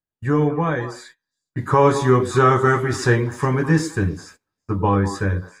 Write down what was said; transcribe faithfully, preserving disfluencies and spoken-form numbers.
"You are wise, because you observe everything from a distance," the boy said.